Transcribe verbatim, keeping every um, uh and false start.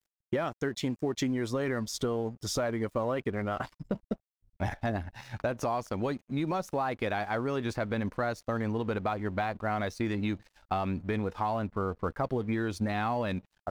yeah, thirteen, fourteen years later, I'm still deciding if I like it or not. That's awesome. Well, you must like it. I, I really just have been impressed learning a little bit about your background. I see that you've um, been with Holland for, for a couple of years now, and